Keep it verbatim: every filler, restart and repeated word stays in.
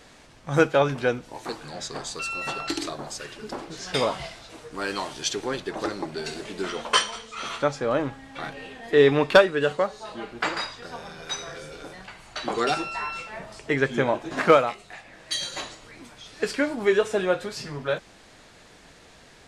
On a perdu John. En fait, non, ça, ça se confirme. Ça avance avec le temps. C'est vrai. Ouais, non, je te crois, j'ai des problèmes de, depuis deux jours. Putain, c'est vrai. Ouais. Et mon cas, il veut dire quoi? euh... Voilà. Exactement. Voilà. Est-ce que vous pouvez dire salut à tous, s'il vous plaît?